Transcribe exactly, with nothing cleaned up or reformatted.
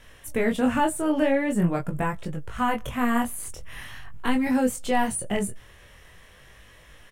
Spiritual Hustlers, and welcome back to the podcast. I'm your host, Jess. As